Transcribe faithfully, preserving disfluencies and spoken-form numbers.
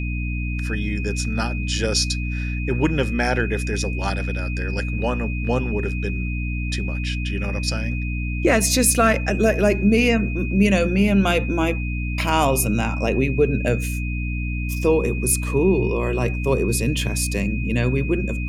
for you that's not just, it wouldn't have mattered if there's a lot of it out there. Like one one would have been too much. Do you know what I'm saying? Yeah, it's just like like like me and you know me and my my pals and that, like we wouldn't have thought it was cool or like thought it was interesting. You know, we wouldn't have